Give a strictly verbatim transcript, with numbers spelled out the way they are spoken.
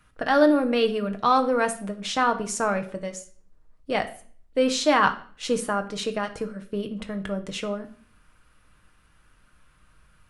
But Elinor Mayhew and all the rest of them shall be sorry for this. Yes, they shall, she sobbed as she got to her feet and turned toward the shore.